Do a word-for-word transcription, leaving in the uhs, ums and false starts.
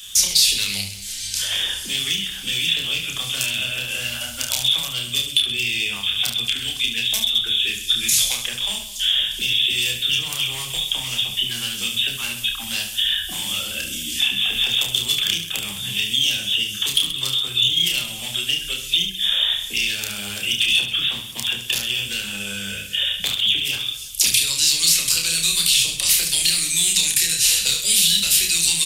sens finalement. Mais oui, mais oui, c'est vrai que quand euh, on sort un album tous les... Enfin, c'est un peu plus long qu'une naissance, parce que c'est tous les trois quatre ans, mais c'est toujours un jour important, la sortie d'un album, c'est vrai, parce qu'on a... On, euh, ça, ça sort de votre rythme, alors vous avez mis, c'est une photo de votre vie, à un moment donné de votre vie, et, euh, et puis surtout dans cette période euh, particulière. Et puis alors disons-le, c'est un très bel album hein, qui chante parfaitement bien le monde dans lequel euh, on vit, bah, fait de romans.